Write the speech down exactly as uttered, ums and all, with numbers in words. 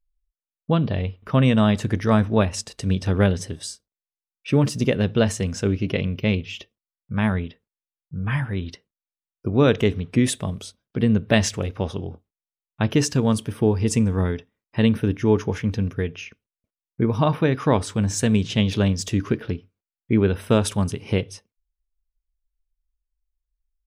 One day, Connie and I took a drive west to meet her relatives. She wanted to get their blessing so we could get engaged. Married. Married. The word gave me goosebumps, but in the best way possible. I kissed her once before hitting the road, heading for the George Washington Bridge. We were halfway across when a semi changed lanes too quickly. We were the first ones it hit.